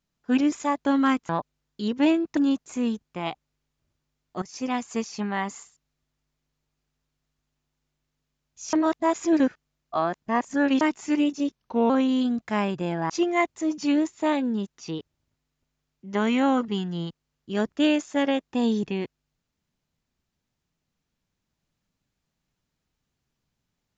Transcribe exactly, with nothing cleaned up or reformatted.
ふるさと祭りイベントについてお知らせします。下田するお祭り祭り実行委員会ではしがつじゅうさんにち土曜日に予定されている